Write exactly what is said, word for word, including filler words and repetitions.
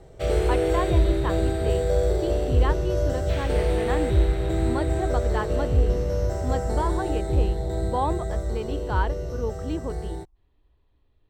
अट्टाल यांनी सांगितले की इराकी सुरक्षा यंत्रणांनी मध्य बगदादमधील मस्बाह येथे बॉम्ब असलेली कार रोखली होती.